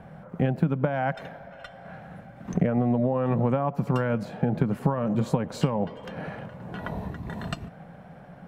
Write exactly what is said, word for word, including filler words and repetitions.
into the back, and then the one without the threads into the front, just like so.